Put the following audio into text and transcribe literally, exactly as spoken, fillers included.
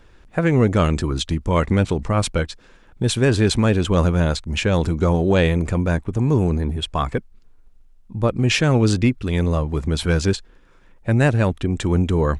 Having regard to his departmental prospects, Miss Vezius might as well have asked Michel to go away and come back with the moon in his pocket. But Michel was deeply in love with Miss Vezius, and that helped him to endure.